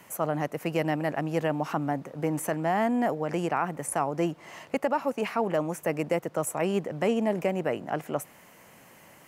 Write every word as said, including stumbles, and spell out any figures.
اتصالا هاتفيا من الأمير محمد بن سلمان ولي العهد السعودي للتباحث حول مستجدات التصعيد بين الجانبين الفلسطيني.